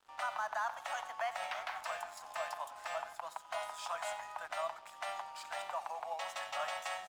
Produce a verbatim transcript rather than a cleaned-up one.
Mama, darf ich heute Bett gehen? Heute ist so einfach, alles was du machst ist scheiße. Dein Name klingt wie ein schlechter Horror aus den neunzig.